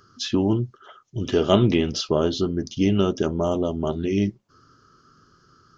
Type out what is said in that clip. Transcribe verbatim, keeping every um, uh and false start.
und Herangehensweise mit jener der Maler Manet.